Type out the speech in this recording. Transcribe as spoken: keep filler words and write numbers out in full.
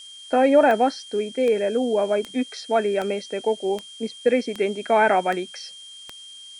Ta ei ole vastu ideele luua vaid üks valijameeste kogu, mis presidendi ka ära valiks.